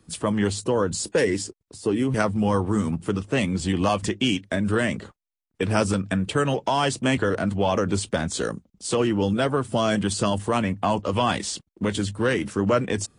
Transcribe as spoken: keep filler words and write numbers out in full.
from your storage space, so you have more room for the things you love to eat and drink. It has an internal ice maker and water dispenser, so you will never find yourself running out of ice, which is great for when it's